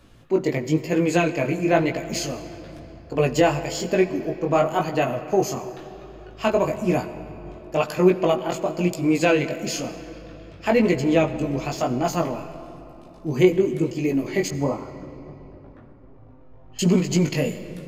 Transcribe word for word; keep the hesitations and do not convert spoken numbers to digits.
Putte ka jing termizal ka riram ne ka Israel. Kabala jah ka sitrik Oktober ar hajar ar posa. Haga baka Iran. Kala kharwit palat aspa teliki mizal ne ka Israel. Hadin ka jing yab jungu Hasan Nasrallah. Uhedu jung kileno Hezbollah. Cibun jing tay.